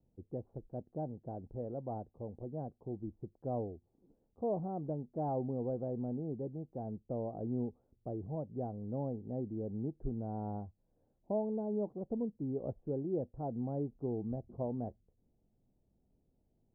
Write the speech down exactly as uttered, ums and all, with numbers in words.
จะสกัดกั้นการแพร่ระบาดของพยาธิโควิด สิบเก้า ข้อห้ามดังกล่าวเมื่อไวๆมานี้ได้มีการต่ออายุไปฮอดอย่างน้อยในเดือนมิถุนารองนายกรัฐมนตรีออสเตรเลียท่านไมเคิลแมคคอลแมค